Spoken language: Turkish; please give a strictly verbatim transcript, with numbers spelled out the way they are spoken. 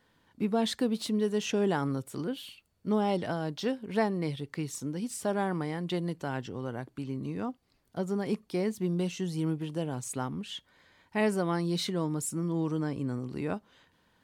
Bir başka biçimde de şöyle anlatılır. Noel ağacı Ren Nehri kıyısında hiç sararmayan cennet ağacı olarak biliniyor. Adına ilk kez bin beş yüz yirmi birde rastlanmış. Her zaman yeşil olmasının uğruna inanılıyor.